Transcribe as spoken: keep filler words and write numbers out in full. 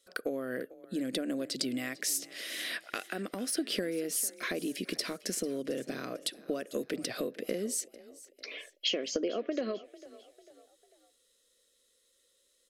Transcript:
or, you know, don't know what to do next. I'm also curious, Heidi, if you could talk to us a little bit about what Open to Hope is. Sure. So the Open to Hope